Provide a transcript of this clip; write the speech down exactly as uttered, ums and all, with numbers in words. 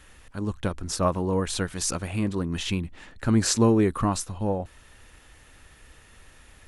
I looked up and saw the lower surface of a handling machine coming slowly across the hole.